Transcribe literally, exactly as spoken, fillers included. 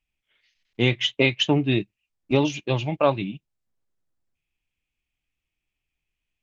É a, ques- é a questão de eles, eles vão para ali.